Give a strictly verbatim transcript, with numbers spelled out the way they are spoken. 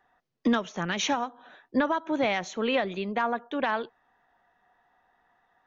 No obstant això, no va poder assolir el llindar electoral